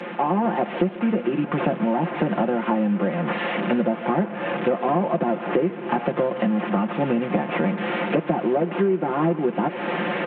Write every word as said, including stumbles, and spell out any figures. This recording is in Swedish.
all at fifty to eighty percent less than other high-end brands. And the best part? They're all about safe, ethical, and responsible manufacturing. Get that luxury vibe without